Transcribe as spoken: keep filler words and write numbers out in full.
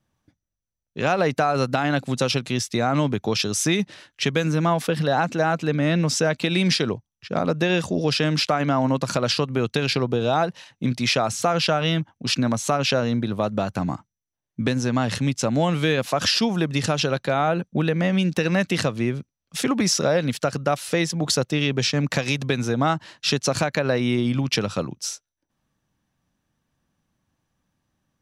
ריאל הייתה אז עדיין הקבוצה של קריסטיאנו בכושר C, כשבנזמה הופך לאט לאט למעין נושא הכלים שלו, כשעל הדרך הוא רושם שתיים מהעונות החלשות ביותר שלו בריאל, עם תשעה עשר שערים ו-שנים עשר שערים בלבד בהתאמה. בנזמה החמיץ המון והפך שוב לבדיחה של הקהל, ולמם אינטרנטי חביב. אפילו בישראל נפתח דף פייסבוק סאטירי בשם קרית בנזמה, שצחק על היעילות של החלוץ.